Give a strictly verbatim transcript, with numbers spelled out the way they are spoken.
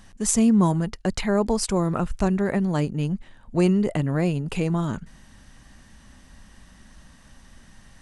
The same moment, a terrible storm of thunder and lightning, wind and rain came on.